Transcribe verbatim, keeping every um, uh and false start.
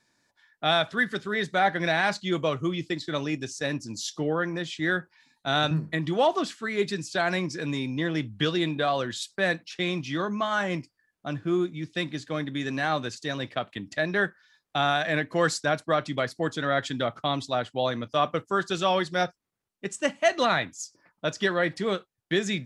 Uh, three for three is back. I'm going to ask you about who you think is going to lead the Sens in scoring this year. Um, mm-hmm. And do all those free agent signings and the nearly billion dollars spent change your mind on who you think is going to be the now the Stanley Cup contender? Uh, and of course, that's brought to you by sportsinteraction.com slash volume of thought. But first, as always, Meth, it's the headlines. Let's get right to it. Busy